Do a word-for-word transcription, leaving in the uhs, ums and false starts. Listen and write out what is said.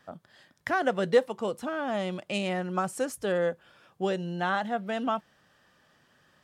kind of a difficult time, and my sister would not have been my